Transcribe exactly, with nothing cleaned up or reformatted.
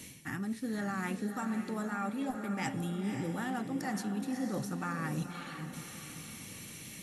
หามันคืออะไรคือความเป็นตัวเราที่เราเป็นแบบนี้หรือว่าเราต้องการชีวิตที่สะดวกสบาย